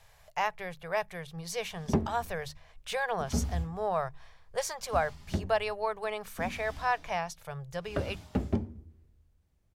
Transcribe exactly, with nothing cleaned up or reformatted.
Actors, directors, musicians, authors, journalists, and more. Listen to our Peabody Award-winning Fresh Air podcast from W H...